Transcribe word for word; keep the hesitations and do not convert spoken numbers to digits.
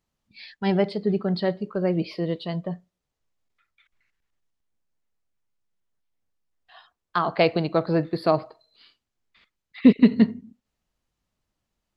Ma invece tu di concerti cosa hai visto di recente? Ah, ok, quindi qualcosa di più soft.